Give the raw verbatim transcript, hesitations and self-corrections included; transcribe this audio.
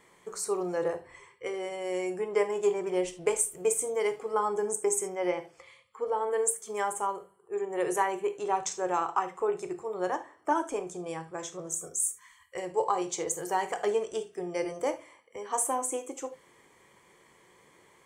sorunları e, gündeme gelebilir. Bes, besinlere, kullandığınız besinlere, kullandığınız kimyasal ürünlere, özellikle ilaçlara, alkol gibi konulara daha temkinli yaklaşmalısınız. E, bu ay içerisinde, özellikle ayın ilk günlerinde e, hassasiyeti çok